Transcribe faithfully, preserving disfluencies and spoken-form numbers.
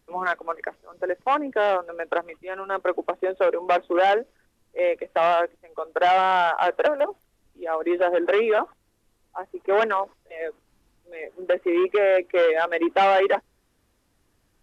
una comunicación telefónica donde me transmitían una preocupación sobre un basural eh, que estaba que se encontraba al pueblo y a orillas del río. Así que bueno, eh, me decidí que, que ameritaba ir a